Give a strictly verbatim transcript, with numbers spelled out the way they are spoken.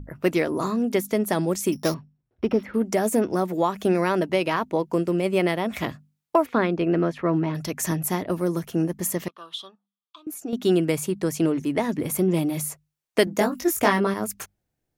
with your long-distance amorcito. Because who doesn't love walking around the Big Apple con tu media naranja? Or finding the most romantic sunset overlooking the Pacific Ocean? And sneaking in besitos inolvidables in Venice. The Delta SkyMiles